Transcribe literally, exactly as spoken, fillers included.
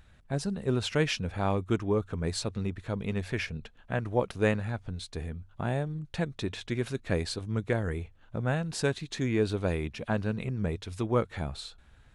As an illustration of how a good worker may suddenly become inefficient, and what then happens to him, I am tempted to give the case of McGarry, a man thirty-two years of age and an inmate of the workhouse.